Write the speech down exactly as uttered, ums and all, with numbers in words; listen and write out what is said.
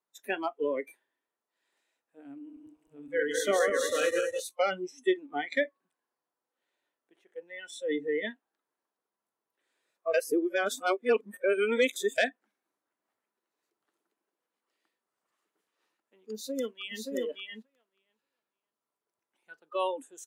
It's come up like. Um, I'm very, very sorry to say that the sponge didn't make it, but you can now see here. I'll still with our snow guild and mix it. And you can see on the end, see on the end, how the gold has